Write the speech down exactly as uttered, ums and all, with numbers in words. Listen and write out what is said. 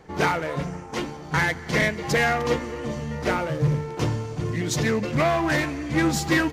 Dolly, I can tell, Dolly, you still growing, you still